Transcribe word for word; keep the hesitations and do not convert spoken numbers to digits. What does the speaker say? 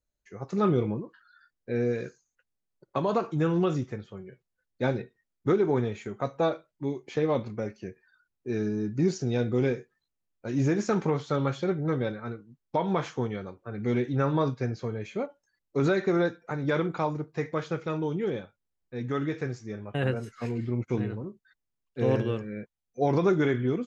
Hatırlamıyorum onu. Ee, ama adam inanılmaz iyi tenis oynuyor. Yani böyle bir oynayışı yok. Hatta bu şey vardır belki. Ee, bilirsin yani böyle yani izlediysen profesyonel maçları bilmiyorum yani. Hani bambaşka oynuyor adam. Hani böyle inanılmaz bir tenis oynayışı var. Özellikle böyle hani yarım kaldırıp tek başına falan da oynuyor ya. E, gölge tenisi diyelim hatta. Evet. Ben şu an uydurmuş olayım onu. Doğru, ee, doğru. Orada da görebiliyoruz.